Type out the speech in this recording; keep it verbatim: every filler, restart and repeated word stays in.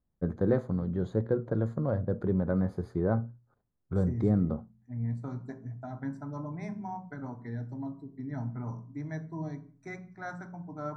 El teléfono, yo sé que el teléfono es de primera necesidad, lo Sí, sí, entiendo. en eso te- estaba pensando lo mismo, pero quería tomar tu opinión. Pero dime tú, ¿eh, ¿qué clase de computadora